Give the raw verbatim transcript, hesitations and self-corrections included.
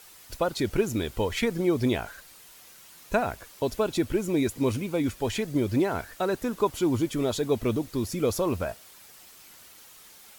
Otwarcie pryzmy po siedmiu dniach. Tak, otwarcie pryzmy jest możliwe już po siedmiu dniach, ale tylko przy użyciu naszego produktu Silosolve.